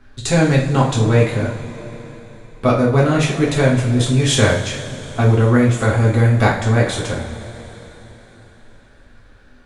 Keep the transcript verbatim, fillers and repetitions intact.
determined not to wake her, but that when I should return from this new search, I would arrange for her going back to Exeter.